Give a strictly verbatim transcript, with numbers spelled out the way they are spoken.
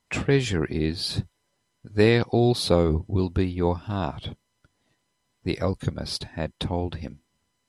treasure is, there also will be your heart, the alchemist had told him.